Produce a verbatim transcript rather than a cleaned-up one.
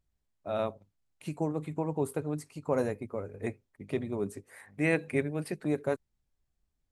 আহ কি করবো কি করবো, কোস্তাকে বলছি কি করা যায় কি করা যায়, কেবিকে বলছি। দিয়ে কেবি বলছে তুই এক কাজ